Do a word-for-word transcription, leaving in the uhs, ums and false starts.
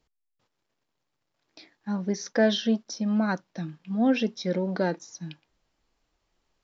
а вы скажите матом можете ругаться